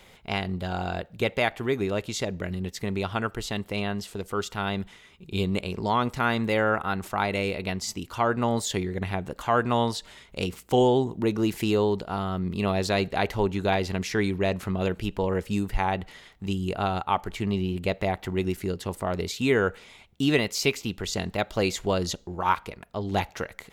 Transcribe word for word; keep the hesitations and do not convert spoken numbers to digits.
and uh, get back to Wrigley. Like you said, Brendan, it's going to be one hundred percent fans for the first time in a long time there on Friday against the Cardinals. So you're going to have the Cardinals, a full Wrigley Field. Um, you know, as I, I told you guys, and I'm sure you read from other people, or if you've had the uh, opportunity to get back to Wrigley Field so far this year, even at sixty percent, that place was rocking, electric.